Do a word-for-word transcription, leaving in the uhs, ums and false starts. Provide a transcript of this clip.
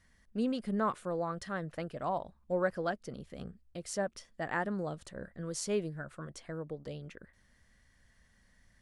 Mimi could not for a long time think at all, or recollect anything, except that Adam loved her and was saving her from a terrible danger.